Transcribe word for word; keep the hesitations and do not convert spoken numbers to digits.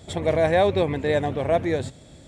Son carreras de autos, mentalidad en autos rápidos.